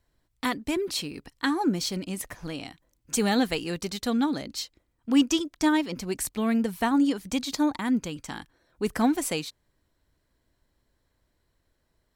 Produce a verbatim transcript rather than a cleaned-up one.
At BIMTube, our mission is clear: to elevate your digital knowledge. We deep dive into exploring the value of digital and data with conversation.